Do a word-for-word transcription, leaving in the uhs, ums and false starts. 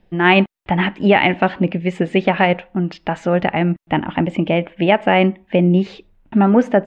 Nein, dann habt ihr einfach eine gewisse Sicherheit und das sollte einem dann auch ein bisschen Geld wert sein. Wenn nicht, man muss dazu